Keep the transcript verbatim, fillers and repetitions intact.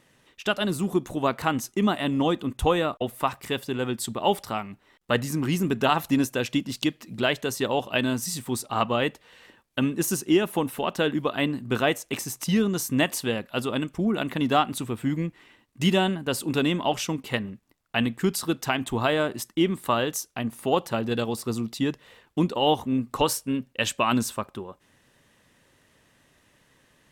Statt eine Suche pro Vakanz immer erneut und teuer auf Fachkräftelevel zu beauftragen. Bei diesem Riesenbedarf, den es da stetig gibt, gleicht das ja auch einer Sisyphus-Arbeit, ähm, ist es eher von Vorteil, über ein bereits existierendes Netzwerk, also einen Pool an Kandidaten zu verfügen, die dann das Unternehmen auch schon kennen. Eine kürzere Time to Hire ist ebenfalls ein Vorteil, der daraus resultiert und auch ein Kostenersparnisfaktor.